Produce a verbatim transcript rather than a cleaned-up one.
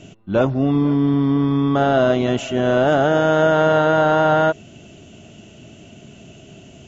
لهم ما يشاءون